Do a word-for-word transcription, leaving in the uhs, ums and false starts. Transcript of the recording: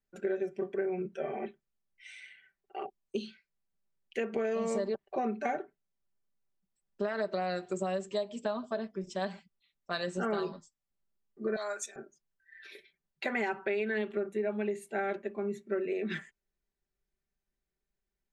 Gracias por preguntar. Ay, ¿te ¿En puedo serio? contar? Claro, claro, tú sabes que aquí estamos para escuchar, para eso Ay, estamos. gracias. Que me da pena de pronto ir a molestarte con mis problemas.